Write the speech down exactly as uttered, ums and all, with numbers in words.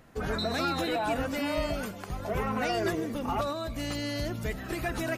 மைவிழிக்கிறதே உன்னை நம்பும் போது வெற்றிகள் பிற